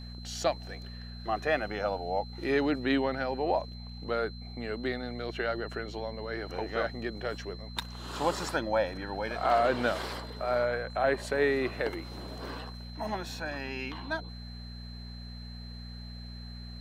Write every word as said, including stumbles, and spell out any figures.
something. Montana would be a hell of a walk. It would be one hell of a walk. But, you know, being in the military, I've got friends along the way. Hopefully I can get in touch with them. So what's this thing weigh? Have you ever weighed it? Uh, no. Uh, I say heavy. I'm going to say not